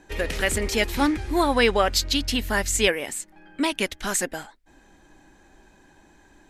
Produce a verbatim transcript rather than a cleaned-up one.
Wird präsentiert von Huawei Watch G T fünf Series. Make it possible.